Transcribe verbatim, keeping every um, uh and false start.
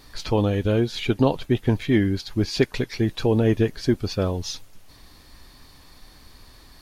Tornadoes should not be confused with cyclically tornadic supercells.